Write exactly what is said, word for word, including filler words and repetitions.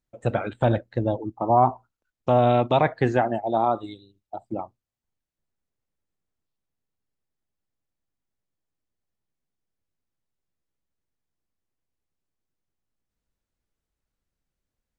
تبع الفلك كذا والفضاء. فبركز يعني على هذه الأفلام.